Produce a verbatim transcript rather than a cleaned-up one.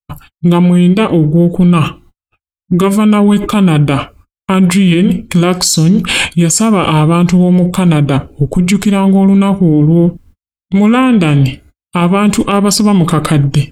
nga mwenda ogwokuna. Gavana w'e Canada, Adrienne Clarkson, yasaba abantu b'omu Canada okujjukiranga olunaku olwo. Mu London, abantu abasoba mu kakadde